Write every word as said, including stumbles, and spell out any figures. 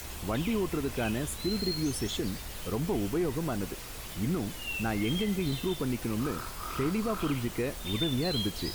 வண்டி ஓட்டுறதுக்கான skill review session ரொம்ப உபயோகமானது. இன்னும் நான் எங்கெங்க இம்ப்ரூவ் பண்ணிக்கணும்னு தெளிவா புரிஞ்சுக்க உதவியா இருந்துச்சு.